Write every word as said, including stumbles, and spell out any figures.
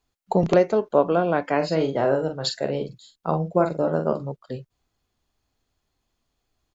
Completa el poble la casa aïllada de Mascarell, a un quart d'hora del nucli.